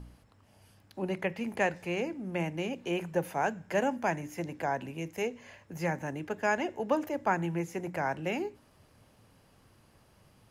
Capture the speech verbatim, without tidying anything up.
उन्हें कटिंग करके मैंने एक दफ़ा गर्म पानी से निकाल लिए थे। ज़्यादा नहीं पकाने, उबलते पानी में से निकाल लें।